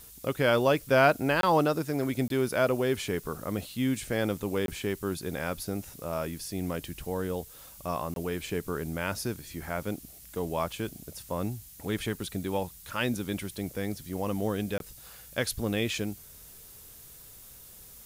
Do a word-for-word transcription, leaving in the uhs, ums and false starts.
Okay, I like that. Now, another thing that we can do is add a wave shaper. I'm a huge fan of the wave shapers in Absinthe. Uh, you've seen my tutorial uh, on the wave shaper in Massive. If you haven't, go watch it. It's fun. Wave shapers can do all kinds of interesting things. If you want a more in-depth explanation,